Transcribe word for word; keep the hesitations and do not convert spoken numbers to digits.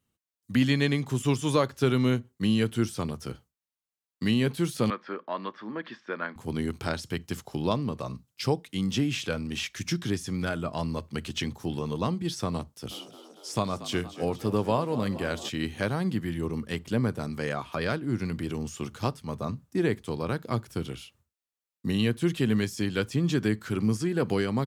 Bilinenin kusursuz aktarımı, minyatür sanatı. Minyatür sanatı, anlatılmak istenen konuyu perspektif kullanmadan çok ince işlenmiş küçük resimlerle anlatmak için kullanılan bir sanattır. Sanatçı, ortada var olan gerçeği herhangi bir yorum eklemeden veya hayal ürünü bir unsur katmadan direkt olarak aktarır. Minyatür kelimesi Latince'de kırmızıyla boyamak